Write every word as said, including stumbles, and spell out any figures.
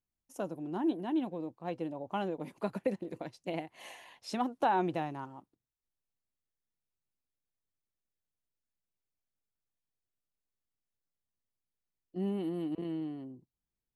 サとかも何、何のことを書いてるのか分からないとかよく書かれたりとかして、しまったよみたいな。うんうんうん。